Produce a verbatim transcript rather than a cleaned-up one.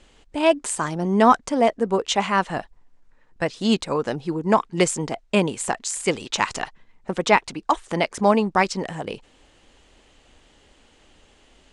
begged Simon not to let the butcher have her. But he told them he would not listen to any such silly chatter, and for Jack to be off the next morning bright and early.